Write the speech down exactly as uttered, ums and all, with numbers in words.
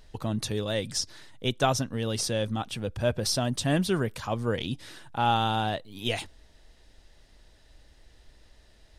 walk on two legs, it doesn't really serve much of a purpose. So in terms of recovery, uh, yeah.